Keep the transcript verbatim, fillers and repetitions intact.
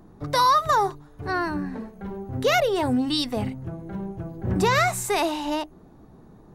¡Todo! ¿Qué haría un líder? Ya sé.